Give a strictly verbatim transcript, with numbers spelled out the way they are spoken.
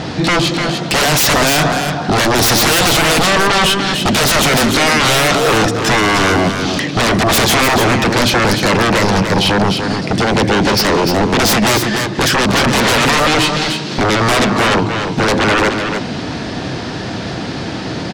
que hacen a las necesidades de los alumnos y que hacen sobre todo a este, la optimización, en este caso, de las carreras de las personas que tienen que acreditarse a eso. Me parece que es una parte que hablamos en el marco de la colaboración.